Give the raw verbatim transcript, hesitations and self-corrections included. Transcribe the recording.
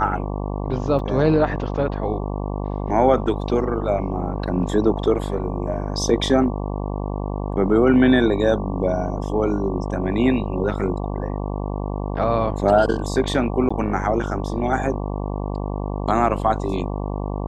عن بالظبط، وهي اللي راحت اختارت حقوق. ما هو الدكتور لما كان في دكتور في السكشن، فبيقول مين اللي جاب فوق التمانين ودخل الكلية. اه فالسكشن كله كنا حوالي خمسين واحد، فأنا رفعت ايدي